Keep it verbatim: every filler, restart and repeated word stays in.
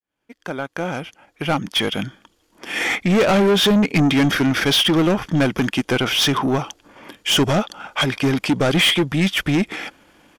कलाकार रामचरण। ये आयोजन Indian film festival of Melbourne की तरफ से हुआ। सुबह हल्की हल्की बारिश के बीच भी